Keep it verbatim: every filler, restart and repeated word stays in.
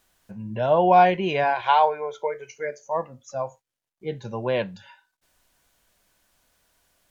no idea how he was going to transform himself into the wind.